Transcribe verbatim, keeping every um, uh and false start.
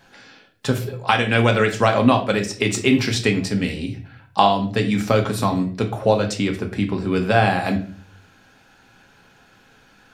to, I don't know whether it's right or not, but it's it's interesting to me um, that you focus on the quality of the people who are there. And